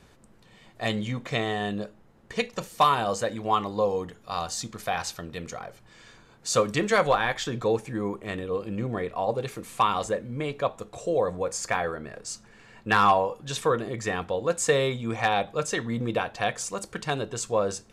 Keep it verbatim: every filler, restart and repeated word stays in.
and you can pick the files that you want to load uh, super fast from DimDrive. So DimDrive will actually go through and it'll enumerate all the different files that make up the core of what Skyrim is. Now, just for an example, let's say you had, let's say readme.txt. Let's pretend that this was